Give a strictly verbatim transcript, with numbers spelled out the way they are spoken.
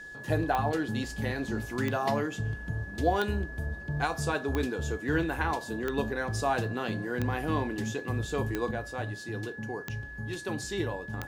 ten dollars, these cans are three dollars. One outside the window. So if you're in the house and you're looking outside at night and you're in my home and you're sitting on the sofa, you look outside, you see a lit torch. You just don't see it all the time.